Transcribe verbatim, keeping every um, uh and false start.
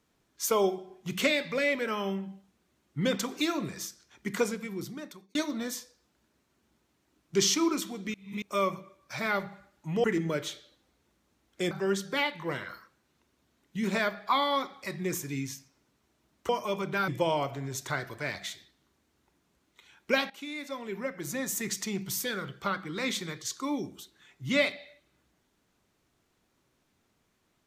So you can't blame it on mental illness, because if it was mental illness, the shooters would be of have more pretty much diverse background. You have all ethnicities more of a involved in this type of action. Black kids only represent sixteen percent of the population at the schools, yet